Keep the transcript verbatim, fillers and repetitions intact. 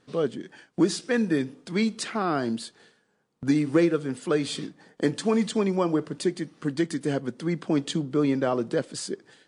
budget. We're spending three times the rate of inflation. In twenty twenty-one, we're predicted, predicted to have a three point two billion dollars deficit.